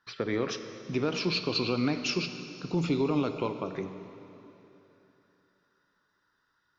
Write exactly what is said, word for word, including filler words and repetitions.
Posteriors, diversos cossos annexos que configuren l'actual pati.